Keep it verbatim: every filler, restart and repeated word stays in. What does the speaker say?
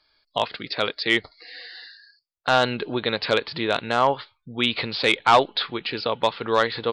after we tell it to, and we're going to tell it to do that now. We can say out, which is our buffered writer